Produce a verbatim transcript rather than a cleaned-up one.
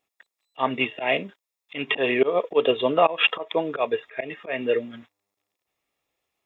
Am Design, Interieur oder Sonderausstattung gab es keine Veränderungen.